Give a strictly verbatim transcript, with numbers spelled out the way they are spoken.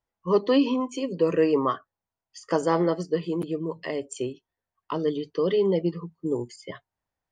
— Готуй гінців до Рима, — сказав навздогін йому Ецій, але Літорій не відгукнувся.